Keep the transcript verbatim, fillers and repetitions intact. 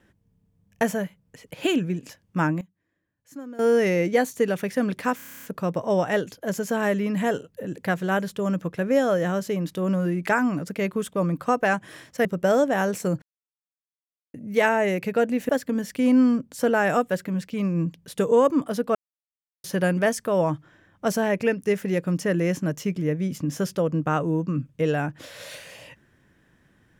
Altså, helt vildt mange. Sådan noget med, øh, jeg stiller for eksempel kaffekopper overalt. Altså, så har jeg lige en halv kaffe latte stående på klaveret. Jeg har også en stående ude i gangen, og så kan jeg ikke huske, hvor min kop er. Så er jeg på badeværelset. Jeg øh, kan godt lide vaskemaskinen, så lader jeg opvaskemaskinen stå åben, og så går jeg og sætter en vask over. Og så har jeg glemt det, fordi jeg kom til at læse en artikel i avisen, så står den bare åben. Eller